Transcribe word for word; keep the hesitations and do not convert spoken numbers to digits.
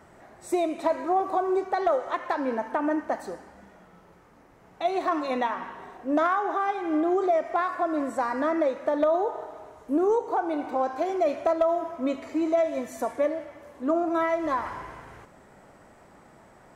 sim that rol khom ni talo atami na taman tachu ei hang ena now hai nu le pa khomin zana nei talo nu khomin tho thei nei talo mit khile in sopel lungai na